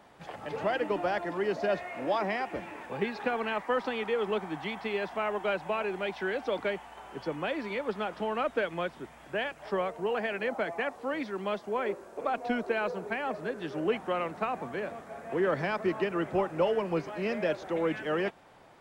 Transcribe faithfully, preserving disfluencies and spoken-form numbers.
and try to go back and reassess what happened. Well, he's coming out. First thing he did was look at the G T S fiberglass body to make sure it's okay. It's amazing it was not torn up that much, but that truck really had an impact. That freezer must weigh about two thousand pounds, and it just leaked right on top of it. We are happy again to report no one was in that storage area.